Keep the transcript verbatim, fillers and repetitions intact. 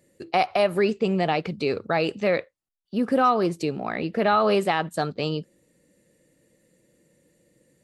everything that I could do, right? There, you could always do more. You could always add something.